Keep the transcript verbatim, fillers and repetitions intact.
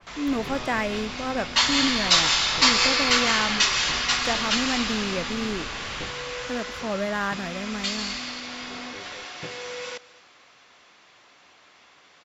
หนูเข้าใจว่าแบบพี่เหนื่อยอะหนูก็พยายามจะทำให้มันดีอะพี่แต่แบบขอเวลาหน่อยได้ไหมอะ